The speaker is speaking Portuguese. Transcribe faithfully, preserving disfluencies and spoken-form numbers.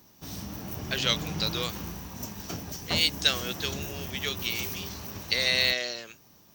jogar no computador? Então, eu tenho um videogame. É...